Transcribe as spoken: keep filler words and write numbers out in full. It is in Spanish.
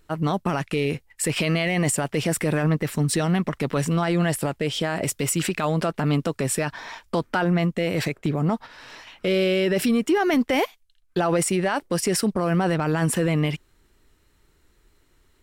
¿no? Para que se generen estrategias que realmente funcionen, porque pues no hay una estrategia específica o un tratamiento que sea totalmente efectivo, ¿no? Eh, definitivamente la obesidad pues sí es un problema de balance de energía.